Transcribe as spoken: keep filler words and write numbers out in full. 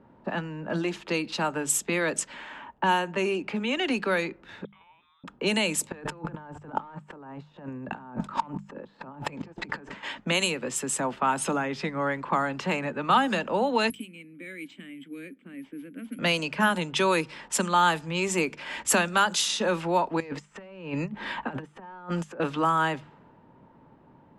and lift each other's spirits. Uh, the community group in East Perth organised an isolation uh, concert. I think just because many of us are self-isolating or in quarantine at the moment, or working in very changed workplaces, it doesn't mean you can't enjoy some live music. So much of what we've seen are the sounds of live